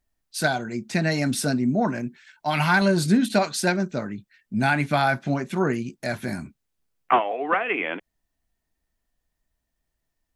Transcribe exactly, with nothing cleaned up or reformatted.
Saturday, ten a.m. Sunday morning on Highlands News Talk seven thirty, ninety-five point three F M. All righty. And